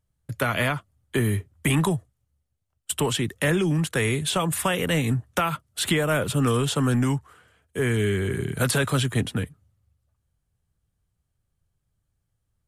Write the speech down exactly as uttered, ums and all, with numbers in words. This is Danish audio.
at der er øh, bingo stort set alle ugens dage, så om fredagen, der sker der altså noget, som man nu øh, har taget konsekvensen af.